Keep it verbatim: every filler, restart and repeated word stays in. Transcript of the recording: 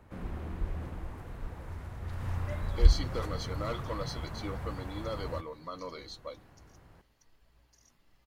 Es internacional con la selección femenina de balonmano de España.